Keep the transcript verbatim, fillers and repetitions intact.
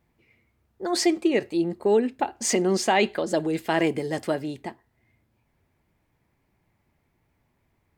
Non sentirti in colpa se non sai cosa vuoi fare della tua vita.